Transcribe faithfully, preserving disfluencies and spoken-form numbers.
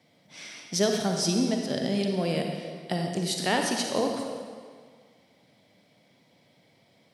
zelf gaan zien met uh, hele mooie uh, illustraties ook.